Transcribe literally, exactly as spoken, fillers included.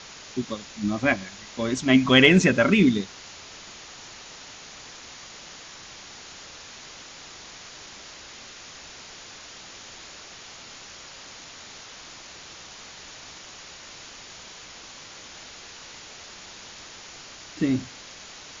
No sé, es una incoherencia terrible. Sí.